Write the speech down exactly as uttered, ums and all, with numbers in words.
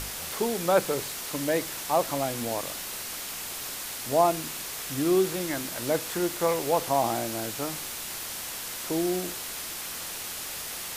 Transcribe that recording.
two methods to make alkaline water. One, using an electrical water ionizer. Two,